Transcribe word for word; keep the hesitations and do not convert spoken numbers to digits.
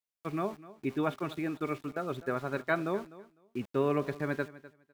¿no? Y tú vas consiguiendo tus resultados y te vas acercando y todo lo que se mete